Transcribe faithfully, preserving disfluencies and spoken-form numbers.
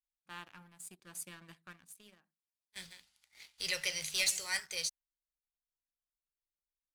a una situación desconocida. Ujú. Y lo que decías tú antes,